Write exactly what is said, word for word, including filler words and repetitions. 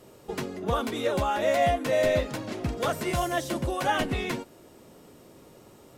Mwambie waende, wasiona shukurani.